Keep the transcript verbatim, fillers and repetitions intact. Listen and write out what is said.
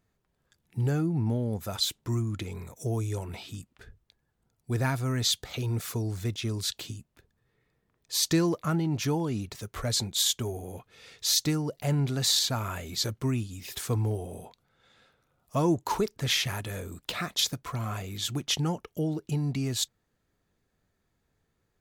No more thus brooding o'er yon heap, with avarice painful vigils keep, still unenjoyed the present store, still endless sighs are breathed for more. Oh, quit the shadow, catch the prize, which not all India's